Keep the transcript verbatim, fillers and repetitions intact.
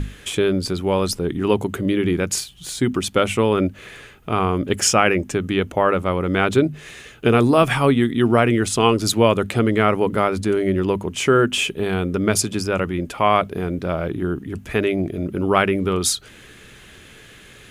as well as the, your local community. That's super special and um, exciting to be a part of, I would imagine. And I love how you're, you're writing your songs as well. They're coming out of what God is doing in your local church and the messages that are being taught, and uh, you're, you're penning and, and writing those